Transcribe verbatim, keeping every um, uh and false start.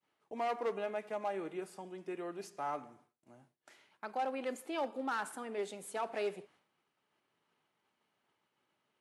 O maior problema é que a maioria são do interior do estado, né? Agora, Williams, tem alguma ação emergencial para evitar